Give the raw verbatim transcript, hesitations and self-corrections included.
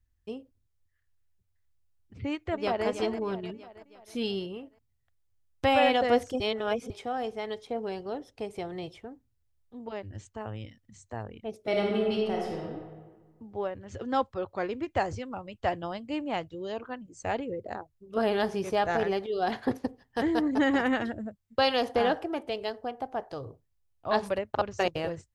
¿sí? ¿Sí te Ya casi en parece? junio. Sí, Pero pero pues entonces, que no has hecho esa noche de juegos, que sea un hecho. bueno, está bien, está bien. Espera mi invitación. Bueno, es- no, pero ¿cuál invitación, mamita? No venga y me ayude a organizar y verá. Bueno, así ¿Qué sea para irle a tal? ayudar. Bueno, Ah, espero que me tengan en cuenta para todo. Hasta hombre, por para supuesto.